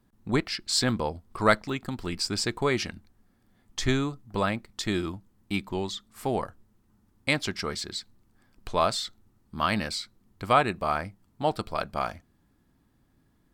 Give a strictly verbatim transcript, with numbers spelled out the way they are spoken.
Which symbol correctly completes this equation? two blank two equals four. Answer choices: plus, minus, divided by, multiplied by.